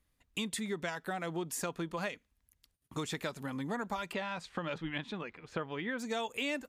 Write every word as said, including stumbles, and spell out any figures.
into your background, I would tell people, hey, go check out the Rambling Runner podcast from, as we mentioned, like several years ago. And